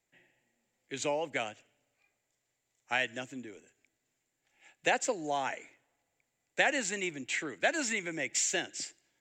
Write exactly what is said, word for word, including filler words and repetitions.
is all of God. I had nothing to do with it. That's a lie. That isn't even true. That doesn't even make sense.